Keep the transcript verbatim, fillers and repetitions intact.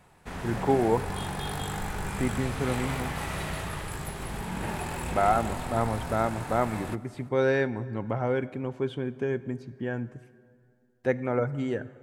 El cubo. Sí, pienso lo mismo. Vamos, vamos, vamos, vamos. Yo creo que sí podemos. Nos vas a ver que no fue suerte de principiantes. Tecnología.